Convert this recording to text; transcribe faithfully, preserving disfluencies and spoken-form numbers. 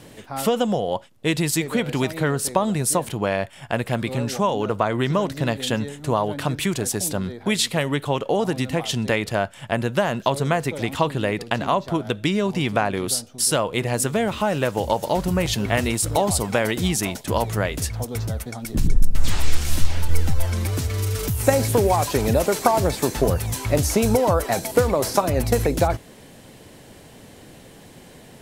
Furthermore, it is equipped with corresponding software and can be controlled by remote connection to our computer system, which can record all the detection data and then automatically calculate and output the B O D values. So it has a very high level of automation and is also very easy to operate. Thanks for watching another progress report, and see more at thermo scientific dot com.